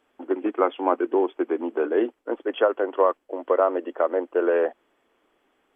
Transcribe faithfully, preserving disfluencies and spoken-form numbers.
gândit la suma de două sute de mii de lei, în special pentru a cumpăra medicamentele